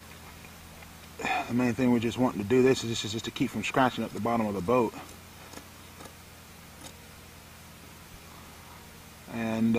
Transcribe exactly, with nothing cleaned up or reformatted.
the main thing we just want to do this is this is just to keep from scratching up the bottom of the boat. And